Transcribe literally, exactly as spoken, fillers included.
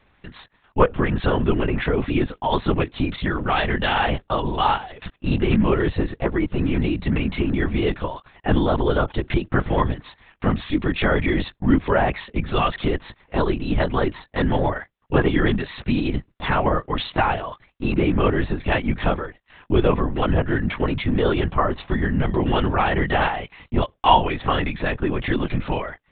What brings home the winning trophy is also what keeps your ride or die alive. eBay Motors has everything you need to maintain your vehicle and level it up to peak performance, from superchargers, roof racks, exhaust kits, L E D headlights, and more. Whether you're into speed, power, or style, eBay Motors has got you covered. With over one hundred twenty-two million parts for your number one ride or die, you'll always find exactly what you're looking for.